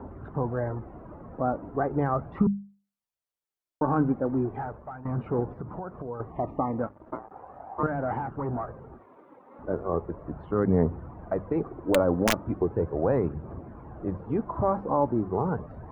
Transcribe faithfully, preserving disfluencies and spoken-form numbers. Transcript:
program, but right now two four hundred that we have financial support for have signed up. We're at our halfway mark. That's oh, it's extraordinary. I think what I want people to take away is you cross all these lines.